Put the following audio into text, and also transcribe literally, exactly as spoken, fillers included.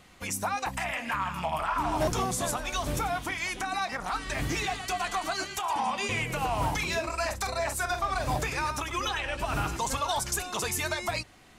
Amistad enamorado con sus amigos Fefita la Grande y el Tonaco del Torito. Viernes trece de febrero, Teatro United para dos uno dos, cinco seis siete, veinte.